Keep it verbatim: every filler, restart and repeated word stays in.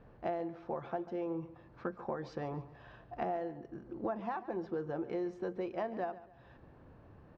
and for hunting, for coursing. And what happens with them is that they end up